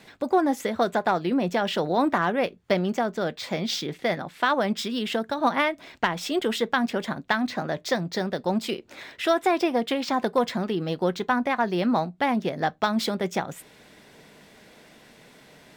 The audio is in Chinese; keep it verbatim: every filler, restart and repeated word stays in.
不过呢，随后遭到旅美教授翁达瑞，本名叫做陈时奋哦，发文质疑说高虹安把新竹市棒球场当成了政争的工具，说在这个追杀的过程里，美国职棒大联盟扮演了帮凶的角色。